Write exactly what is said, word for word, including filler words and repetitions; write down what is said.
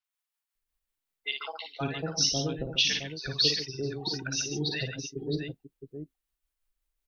Et quand il parlait comme si Michel faisait aussi avec ses os, assez osé, assez osé,